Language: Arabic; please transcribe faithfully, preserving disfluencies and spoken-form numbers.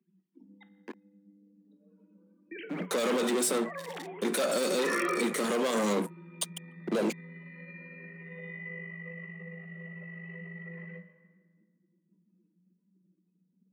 الكهرباء دي مثلا الك... الكهرباء لا مش